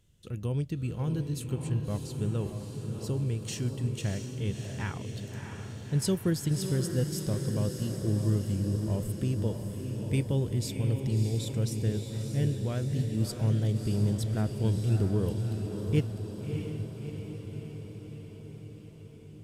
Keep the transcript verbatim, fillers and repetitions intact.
are going to be on the description box below, so make sure to check it out. And so first things first, let's talk about the overview of PayPal. PayPal is one of the most trusted and widely used online payments platform in the world. It